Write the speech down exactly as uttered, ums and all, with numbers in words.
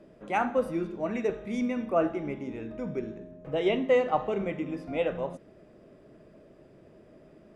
Campus used only the premium quality material to build. The entire upper material is made up of